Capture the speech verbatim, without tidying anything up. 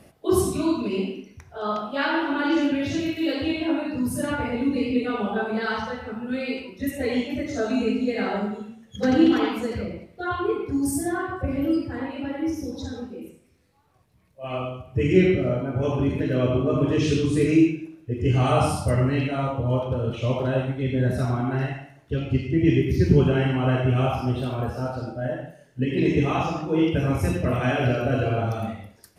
उस युग में या हमारी जनरेशन इतनी लगी है कि हमें दूसरा पहलू देखने का मौका मिला। आज तक हमने जिस तरीके से छवि देखी है रावण की, वही माइंडसेट है, तो आपने दूसरा पहलू दिखाने के बारे में सोचा भी कैसे? देखिए, मैं बहुत ब्रीफ में जवाब दूंगा। मुझे शुरू से ही इतिहास पढ़ने का बहुत शौक रहा है, क्योंकि मेरा ऐसा मानना है कि हम जितने भी विकसित हो जाएं, हमारा इतिहास हमेशा हमारे साथ चलता है, लेकिन इतिहास हमको एक तरह से पढ़ाया जाता जा रहा है।